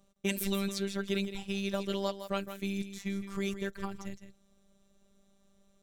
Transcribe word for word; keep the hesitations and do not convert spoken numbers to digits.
Influencers are getting paid a little upfront fee to create their content.